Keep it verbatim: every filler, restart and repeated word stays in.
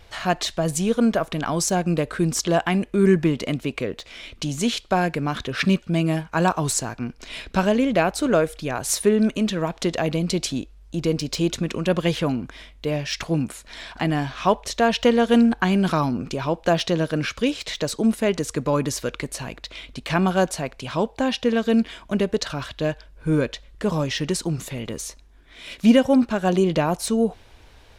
hat basierend auf den Aussagen der Künstler ein Ölbild entwickelt, die sichtbar gemachte Schnittmenge aller Aussagen. Parallel dazu läuft Yas Film Interrupted Identity, Identität mit Unterbrechung, der Strumpf. Eine Hauptdarstellerin, ein Raum. Die Hauptdarstellerin spricht, das Umfeld des Gebäudes wird gezeigt. Die Kamera zeigt die Hauptdarstellerin und der Betrachter hört Geräusche des Umfeldes. Wiederum parallel dazu